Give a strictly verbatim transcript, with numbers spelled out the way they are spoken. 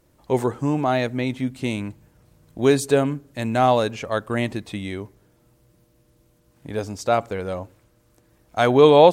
over whom I have made you king. Wisdom and knowledge are granted to you." He doesn't stop there, though. "I will also